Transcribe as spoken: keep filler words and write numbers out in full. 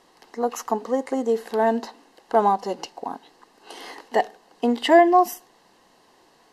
It looks completely different from authentic one. The internal